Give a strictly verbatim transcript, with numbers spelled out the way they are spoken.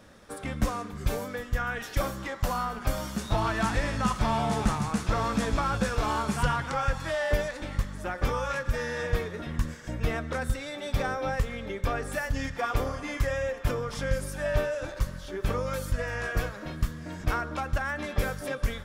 Plan, у меня есть четкий план. Фая и нахал на троне Вавилон. Закрой дверь, закрой дверь. Не проси, не говори, не бойся, никому не верь. Туши свет, шифруй след. От ботаника все прикольные.